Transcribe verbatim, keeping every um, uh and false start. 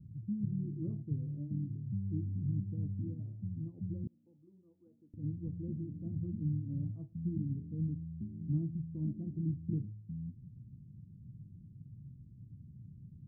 T V Russell, and he says, yeah, now playing for Blue Note Records, and it was later sampled in uh, Us Three in the famous nineties song Cantaloupe Slip.